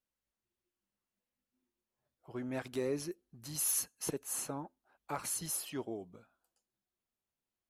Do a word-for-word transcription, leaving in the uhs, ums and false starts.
Rue Merguez, dix, sept cents Arcis-sur-Aube